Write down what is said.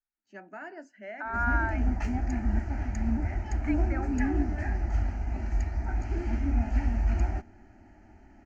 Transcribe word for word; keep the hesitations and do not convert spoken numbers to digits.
Tinha várias regras. Ai, né? Tem que ter um